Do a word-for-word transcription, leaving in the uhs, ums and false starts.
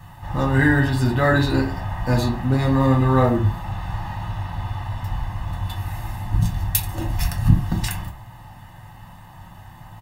Under here is just as dirty as it has been running the road.